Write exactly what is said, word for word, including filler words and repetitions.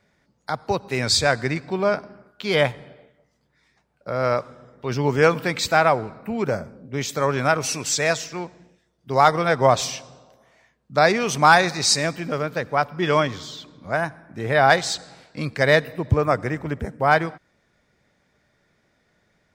a potência agrícola que é, uh, pois o governo tem que estar à altura do extraordinário sucesso do agronegócio. Daí os mais de cento e noventa e quatro bilhões, não é, de reais em crédito do Plano Agrícola e Pecuário